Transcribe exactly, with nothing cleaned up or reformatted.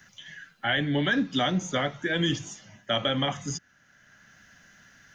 Einen Moment lang sagt er nichts, dabei macht es